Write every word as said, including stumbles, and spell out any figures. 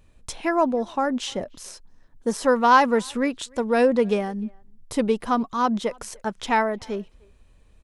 terrible hardships, the survivors reached the road again to become objects of charity.